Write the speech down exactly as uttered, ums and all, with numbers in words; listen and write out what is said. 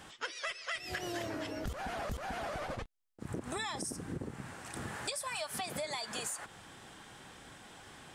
Bros, this one your face dey like this.